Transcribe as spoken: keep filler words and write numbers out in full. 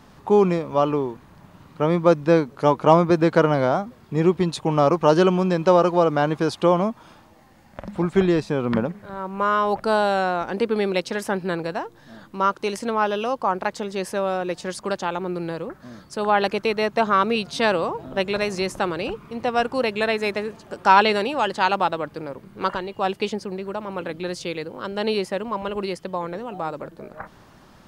వాళ్ళు క్రమబద్ధ క్రమబద్ధీకరణగా నిరూపించుకున్నారు? ప్రజల ముందు ఎంతవరకు వాళ్ళ మేనిఫెస్టోను ఫుల్ఫిల్ చేసినారు మేడం? మా ఒక అంటే ఇప్పుడు మేము లెక్చరర్స్ అంటున్నాను కదా, మాకు తెలిసిన వాళ్ళలో కాంట్రాక్చువల్ చేసే లెక్చరర్స్ కూడా చాలామంది ఉన్నారు. సో వాళ్ళకైతే ఏదైతే హామీ ఇచ్చారో రెగ్యులరైజ్ చేస్తామని, ఇంతవరకు రెగ్యులరైజ్ అయితే కాలేదని వాళ్ళు చాలా బాధపడుతున్నారు. మాకు అన్ని క్వాలిఫికేషన్స్ ఉండి కూడా మమ్మల్ని రెగ్యులరైజ్ చేయలేదు, అందరినీ చేశారు, మమ్మల్ని కూడా చేస్తే బాగుండేది, వాళ్ళు బాధపడుతున్నారు.